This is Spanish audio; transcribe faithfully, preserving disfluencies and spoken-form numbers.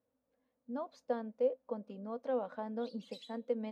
No obstante, continuó trabajando incesantemente